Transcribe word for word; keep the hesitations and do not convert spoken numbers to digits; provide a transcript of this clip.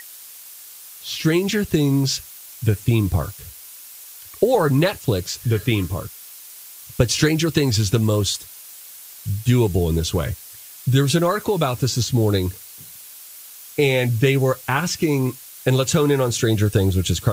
Stranger Things, the theme park. Or Netflix, the theme park. But Stranger Things is the most doable in this way. There was an article about this this morning, and they were asking, and let's hone in on Stranger Things, which is